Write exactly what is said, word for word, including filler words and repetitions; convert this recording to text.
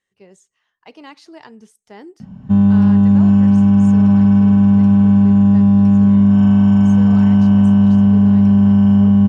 because I can actually understand uh, developers, so I can connect with, with them easier. So I actually switched to designing my